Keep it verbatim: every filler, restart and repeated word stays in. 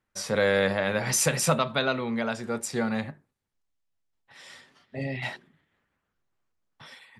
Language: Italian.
essere, eh, deve essere stata bella lunga la situazione. Eh,